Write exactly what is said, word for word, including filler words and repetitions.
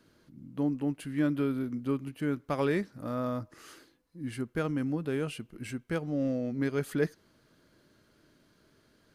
dont, dont, tu viens de, dont tu viens de parler. Euh, je perds mes mots d'ailleurs, je, je perds mon, mes réflexes.